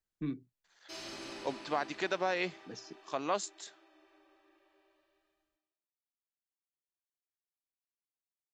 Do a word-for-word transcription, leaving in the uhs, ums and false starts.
مم. قمت بعد كده بقى ايه، بس. خلصت.